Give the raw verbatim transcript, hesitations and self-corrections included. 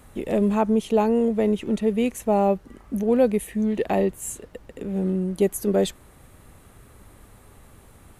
Ich ähm, habe mich lang, wenn ich unterwegs war, wohler gefühlt als ähm, jetzt zum Beispiel